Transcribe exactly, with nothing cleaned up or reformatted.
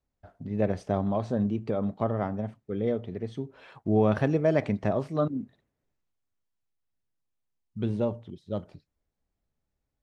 دي درستها هم اصلا، دي بتبقى مقرر عندنا في الكليه وتدرسه. وخلي بالك انت اصلا. بالظبط بالظبط.